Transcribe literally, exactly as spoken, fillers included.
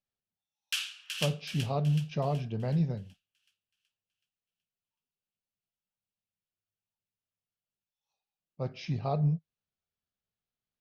but she hadn't charged him anything. But she hadn't